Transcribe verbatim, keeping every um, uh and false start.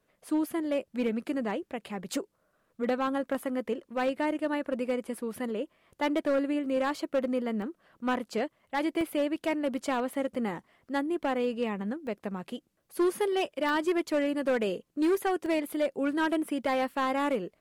Susan ലേ വിരമിക്കുന്നതായി പ്രഖ്യാപിച്ചു. വിടവാങ്ങൽ പ്രസംഗത്തിൽ വൈകാരികമായി പ്രതികരിച്ച സൂസൻ ലേ തന്റെ തോൽവിയിൽ നിരാശപ്പെടുന്നില്ലെന്നും മറിച്ച് രാജ്യത്തെ സേവിക്കാൻ ലഭിച്ച അവസരത്തിന് നന്ദി പറയുകയാണെന്നും വ്യക്തമാക്കി. സൂസൻ ലേ രാജിവെച്ചൊഴിയുന്നതോടെ ന്യൂ സൌത്ത് വെയിൽസിലെ ഉൾനാടൻ സീറ്റായ ഫാരാറിൽ